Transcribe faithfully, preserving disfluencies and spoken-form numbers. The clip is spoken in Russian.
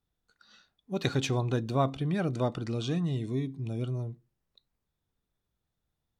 Вот я хочу вам дать два примера, два предложения, и вы, наверное,